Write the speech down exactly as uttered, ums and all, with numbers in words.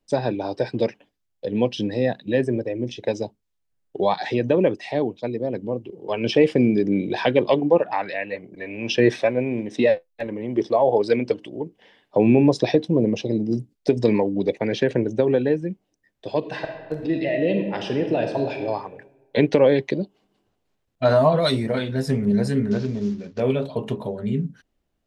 نفسها اللي هتحضر الماتش ان هي لازم ما تعملش كذا. وهي الدولة بتحاول، خلي بالك برضو. وانا شايف ان الحاجة الاكبر على الاعلام، لان انا شايف فعلا ان في اعلاميين بيطلعوا، هو زي ما انت بتقول، هو من مصلحتهم ان المشاكل دي تفضل موجودة. فانا شايف ان الدولة لازم تحط حد للاعلام عشان يطلع يصلح اللي هو عمله. انت رأيك كده؟ انا اه رايي رايي لازم لازم لازم الدوله تحط قوانين